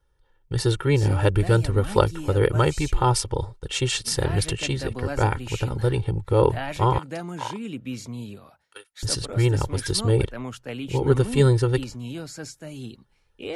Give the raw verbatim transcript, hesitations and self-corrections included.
Missus Greenough had begun to reflect whether it might be possible that she should send Mister Cheesacre back without letting him go on. Missus Greenough was dismayed. What were the feelings of the